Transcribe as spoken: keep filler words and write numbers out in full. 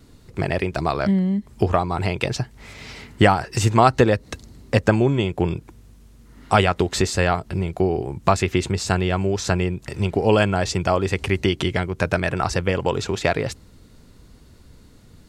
menee rintamalle mm. uhraamaan henkensä. Ja sitten mä ajattelin, että, että mun niin kuin ajatuksissa ja niin kuin pasifismissani ja muussa niin, niin kuin olennaisinta oli se kritiikki ikään kuin tätä meidän asevelvollisuusjärjestelmää